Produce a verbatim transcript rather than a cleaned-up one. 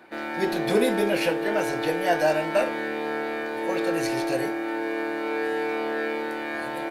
with Dhuni Binashatyam as a Janya Dharandar, Coastal history.